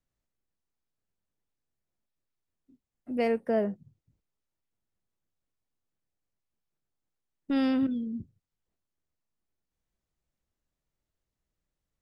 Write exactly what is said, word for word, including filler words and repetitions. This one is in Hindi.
बिल्कुल। हम्म हम्म।